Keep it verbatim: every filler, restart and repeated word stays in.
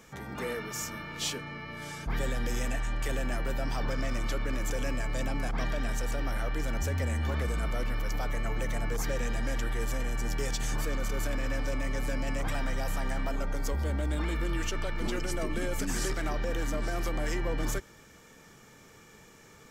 Garrison, shit. Feeling me in it, killing that rhythm, how women and children instilling that venom, that bumping that system, my heartbeats and I'm sicker than quicker than a virgin first fucking no licking, I've been spitting and intricate sentences, bitch. Sinister synonyms and niggas imminent, claiming y'all singing by looking so feminine, leaving you shook like the children don't listen, leaving all bed is no bounds on my hero and sick.